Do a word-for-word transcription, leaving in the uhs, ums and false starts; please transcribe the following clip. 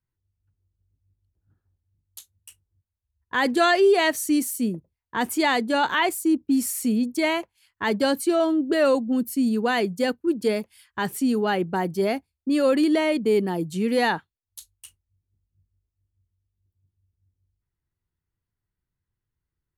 Àjọ E F C C àti àjọ I C P C jẹ́ àjọ tí ó ń gbé ogun ti ìwà ìjẹkújẹ àti ìwà ìbàjẹ́ ní orílẹ̀-èdè Nàìjíríà.